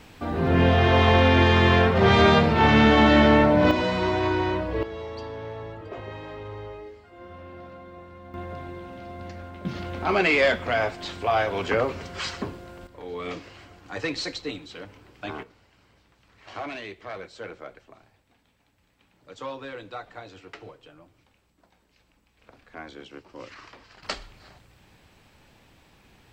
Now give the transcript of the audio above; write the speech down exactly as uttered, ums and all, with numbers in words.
How many aircraft flyable, Joe? Oh, uh, I think sixteen, sir. Thank you. How many pilots certified to fly? That's all there in Doc Kaiser's report, General. Doc Kaiser's report.